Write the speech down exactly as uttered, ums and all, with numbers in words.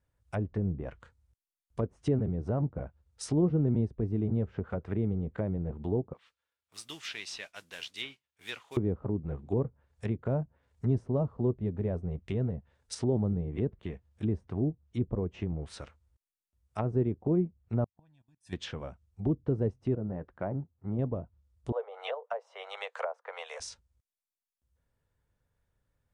Альтенберг. Под стенами замка, сложенными из позеленевших от времени каменных блоков, вздувшаяся от дождей, в верховьях рудных гор, река несла хлопья грязной пены, сломанные ветки, листву и прочий мусор. А за рекой, на фоне выцветшего, будто застиранная ткань, неба, пламенел осенними красками лес.